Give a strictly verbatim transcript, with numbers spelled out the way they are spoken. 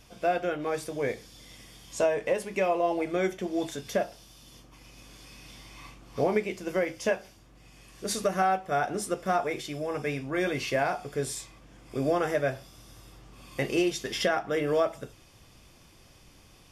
They're doing most of the work. So as we go along, we move towards the tip. And when we get to the very tip, this is the hard part, and this is the part we actually want to be really sharp, because we want to have a an edge that's sharp leading right up to the